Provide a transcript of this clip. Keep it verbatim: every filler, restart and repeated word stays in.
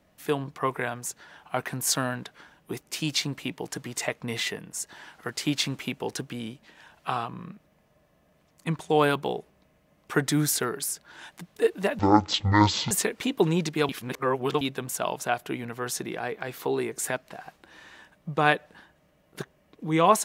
Film programs are concerned with teaching people to be technicians or teaching people to be um, employable producers. That, That's necessary. People need to be able to feed themselves after university. I, I fully accept that. But the, we also